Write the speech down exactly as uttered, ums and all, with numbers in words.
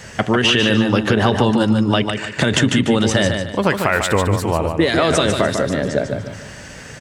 apparition and like could help him, and then like kind of two people in his head. Well, it's like Firestorm. It's a lot of yeah. Oh, it's like a Firestorm. Yeah, exactly.